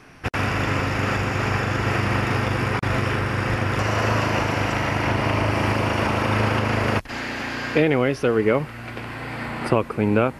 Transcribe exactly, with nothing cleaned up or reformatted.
Anyways, there we go. It's all cleaned up.